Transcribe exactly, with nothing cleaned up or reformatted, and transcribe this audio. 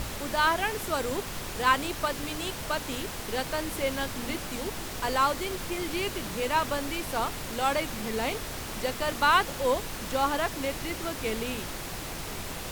उदाहरण स्वरूप रानी पद्मिनीक पति रतन सेनक मृत्यु अलाउद्दीन खिलजीक घेराबंदी सँ लड़ैत भेलनि, जकर बाद ओ जौहरक नेतृत्व केलीह।